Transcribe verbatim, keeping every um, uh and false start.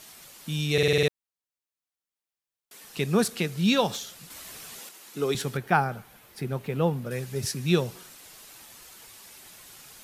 Y eh, que no es que Dios lo hizo pecar, sino que el hombre decidió